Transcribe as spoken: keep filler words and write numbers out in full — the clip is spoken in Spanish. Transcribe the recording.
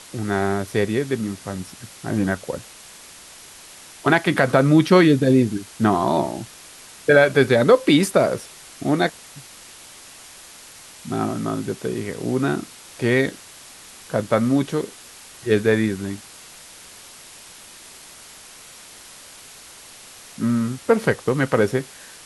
Una serie de mi infancia. Adivina cuál. Una que cantan mucho y es de Disney. No. Te, la- te estoy dando pistas. Una. No, no, yo te dije. Una que cantan mucho y es de Disney. Mm, perfecto, me parece.